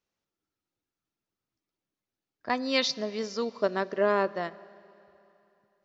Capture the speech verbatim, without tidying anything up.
Конечно, везуха – награда.